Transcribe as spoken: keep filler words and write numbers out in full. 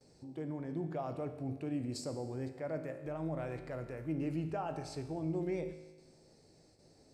non educato al punto di vista proprio del karate, della morale del karate. Quindi evitate, secondo me,